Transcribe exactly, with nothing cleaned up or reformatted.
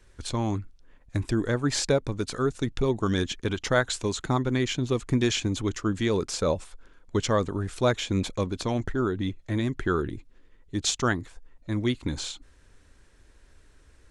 its own, and through every step of its earthly pilgrimage it attracts those combinations of conditions which reveal itself, which are the reflections of its own purity and impurity, its strength and weakness.